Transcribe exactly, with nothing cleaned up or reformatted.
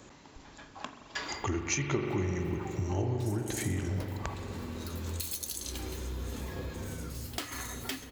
включи какой нибудь новый мультфильм